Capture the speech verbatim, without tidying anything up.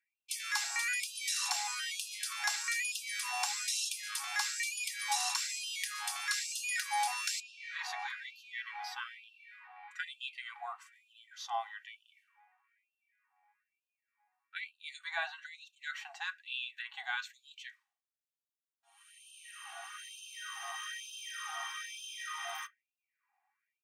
Basically recreating the sound, kind of making it work for your song you're doing. Alright, I hope you guys enjoyed this production tip, and thank you guys for watching.